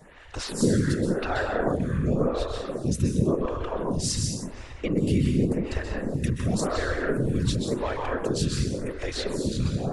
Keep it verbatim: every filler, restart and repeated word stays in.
The spirit tired rose as they floated upon the sea, indicating content and prosperity which the white participate if they so desire.